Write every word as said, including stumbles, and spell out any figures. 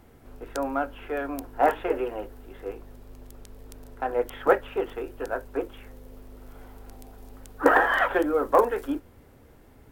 There's so much um, acid in it, you see. And it sweats, you see, to that pitch. So you're bound to keep